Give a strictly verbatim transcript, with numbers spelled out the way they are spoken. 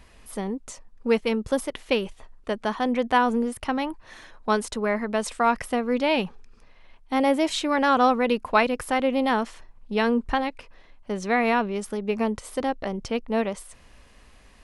Sent, with implicit faith that the hundred thousand is coming, wants to wear her best frocks every day. And as if she were not already quite excited enough, young Pennock has very obviously begun to sit up and take notice.